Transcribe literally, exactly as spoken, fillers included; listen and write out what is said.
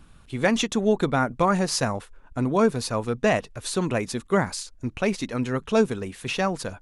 She ventured to walk about by herself and wove herself a bed of some blades of grass and placed it under a clover leaf for shelter.